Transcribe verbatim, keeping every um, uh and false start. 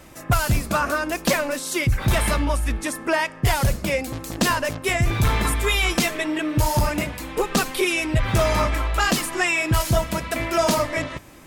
Bodies behind the counter shit. Guess I must've just blacked out again. Not again. It's three A M in the morning. Put my key in the door and bodies laying all over the floor and